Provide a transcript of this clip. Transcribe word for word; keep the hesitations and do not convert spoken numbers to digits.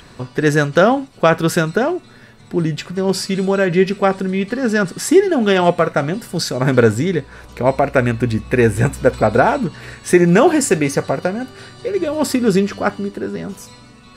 Trezentão, quatrocentão. Político tem auxílio moradia de quatro mil e trezentos. Se ele não ganhar um apartamento funcional em Brasília, que é um apartamento de trezentos metros quadrados, se ele não receber esse apartamento, ele ganha um auxíliozinho de quatro mil e trezentos.